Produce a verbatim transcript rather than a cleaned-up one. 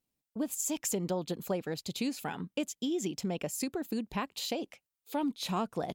With six indulgent flavors to choose from, it's easy to make a superfood-packed shake. From chocolate,